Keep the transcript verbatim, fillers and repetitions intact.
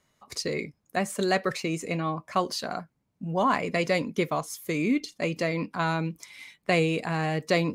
up to. They're celebrities in our culture. Why? They don't give us food. They don't, um, they uh, don't